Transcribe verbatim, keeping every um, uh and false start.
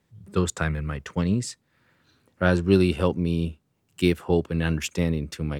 those time in my twenties, it has really helped me give hope and understanding to my